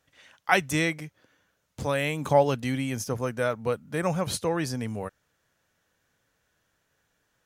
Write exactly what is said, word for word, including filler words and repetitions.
I dig playing Call of Duty and stuff like that, but they don't have stories anymore.